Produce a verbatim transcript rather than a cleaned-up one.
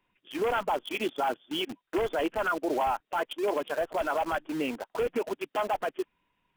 zvinoramba zviri zvazviri ndozvaitsanangurwa pachinyorwa chakaiswa navamatimenga kwete kuti panga pachi